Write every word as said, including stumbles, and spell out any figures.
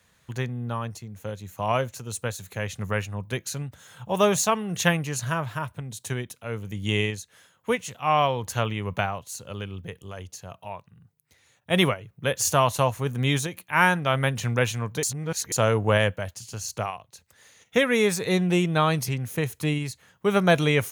in nineteen thirty-five to the specification of Reginald Dixon, although some changes have happened to it over the years, which I'll tell you about a little bit later on. Anyway, let's start off with the music, and I mentioned Reginald Dixon, so where better to start? Here he is in the nineteen fifties with a medley of